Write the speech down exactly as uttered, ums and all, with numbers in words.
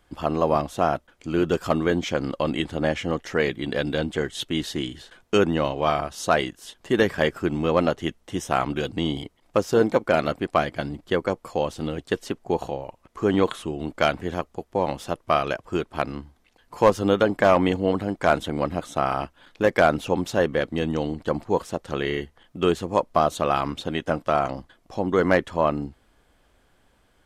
พันธ์ระหว่างชาติหรือ The Convention on International Trade in Endangered Species เอิ้นย่อว่า ไซต์ ที่ได้ไขขึ้นเมื่อวันอาทิตย์ที่สามเดือนนี้ประเสริญกับการอภิปรายกันเกี่ยวกับข้อเสนอเจ็ดสิบกว่าข้อเพื่อยกสูงการพิทักษ์ปกป้องสัตว์ป่าและพืชพันธุ์ข้อเสนอดังกล่าวมีรวมทั้งการสงวนรักษาและการชมไส้แบบเยือนยงจำพวกสัตว์ทะเลโดยเฉพาะปลาฉลามชนิดต่างๆพร้อมด้วยไม้ทอน